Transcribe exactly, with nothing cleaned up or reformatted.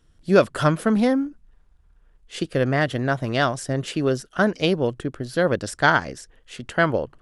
You have come from him?" She could imagine nothing else, and she was unable to preserve a disguise. She trembled.